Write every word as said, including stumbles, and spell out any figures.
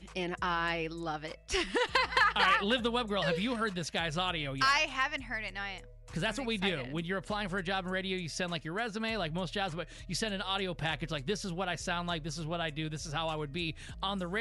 and I love it. All right, Liv the Web Girl, have you heard this guy's audio yet? I haven't heard it, no, I am. Because that's I'm what excited. we do. When you're applying for a job in radio, you send like your resume, like most jobs, but you send an audio package like, this is what I sound like, this is what I do, this is how I would be on the radio.